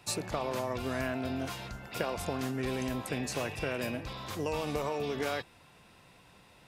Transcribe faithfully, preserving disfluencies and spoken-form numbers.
It's the Colorado Grand and the California Mealy and things like that in it. Lo and behold, the guy